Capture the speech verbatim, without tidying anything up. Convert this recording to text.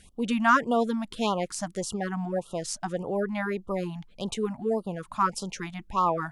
We do not know the mechanics of this metamorphosis of an ordinary brain into an organ of concentrated power.